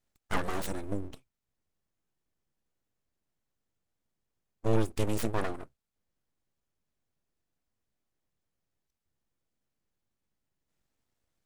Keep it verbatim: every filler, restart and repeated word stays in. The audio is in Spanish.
jamás en el mundo. Ultimísimo logro.